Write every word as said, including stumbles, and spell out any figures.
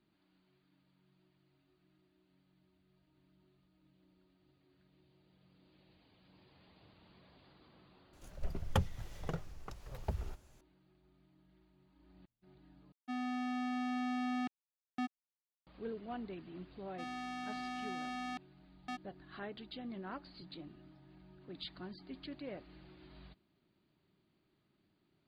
will one day be employed as fuel, but hydrogen and oxygen, which constitute it,